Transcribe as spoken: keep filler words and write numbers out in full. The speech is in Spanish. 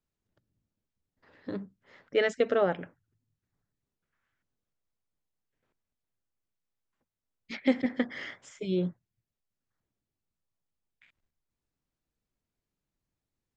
Tienes que probarlo. Sí.